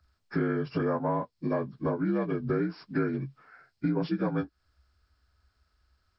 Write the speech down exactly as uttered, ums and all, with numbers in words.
que se llama La, la vida de Dave Gale. Y básicamente